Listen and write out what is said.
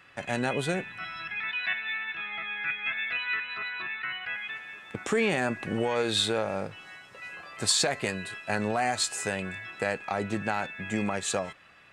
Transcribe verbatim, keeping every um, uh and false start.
And that was it. The preamp was uh, the second and last thing that I did not do myself.